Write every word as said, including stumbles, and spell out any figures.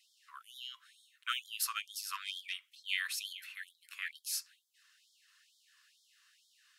are you? And also that he's only a player, so you hear mechanics.